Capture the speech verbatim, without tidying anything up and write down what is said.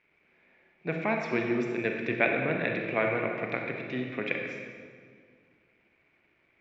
The funds were used in the development and deployment of productivity projects.